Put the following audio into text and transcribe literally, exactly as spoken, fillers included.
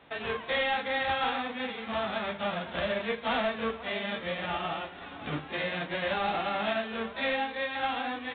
लुटिया गया मेरी माँ का सदका लुटिया गया, लुटिया गया, लुटिया गया।